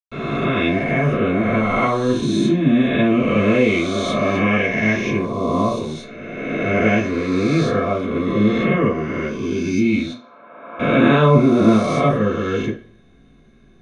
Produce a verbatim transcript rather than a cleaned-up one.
R C M As are not action models. Eventually, her husband was terrible at disease. And now he will not suffer her to